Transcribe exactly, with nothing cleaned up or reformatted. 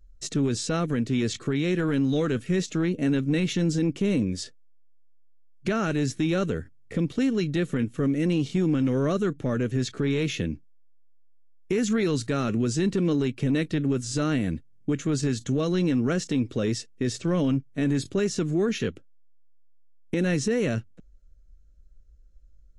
to his sovereignty as Creator and Lord of history and of nations and kings. God is the other, completely different from any human or other part of his creation. Israel's God was intimately connected with Zion, which was his dwelling and resting place, his throne, and his place of worship. In Isaiah